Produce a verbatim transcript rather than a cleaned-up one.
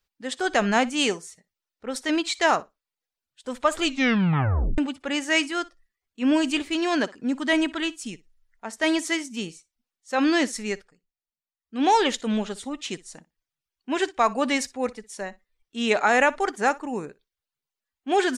Да что там надеялся? Просто мечтал, что в последнем что-нибудь произойдет, и мой дельфиненок никуда не полетит, останется здесь, со мной и Светкой. Ну мало ли что может случиться. Может, погода испортится, и аэропорт закроют. Может,